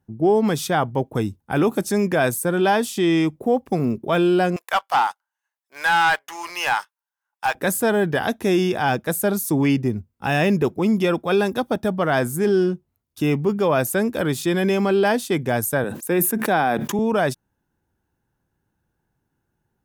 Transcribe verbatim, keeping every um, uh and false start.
goma sha bakwai a lokacin gasar lashe kofin ƙwallon ƙafa na duniya a ƙasar da aka yi a ƙasar Sweden, a yayin da ƙungiyar ƙwallon ƙafa ta Brazil ke buga wasan ƙarshe na neman lashe gasar, sai suka tura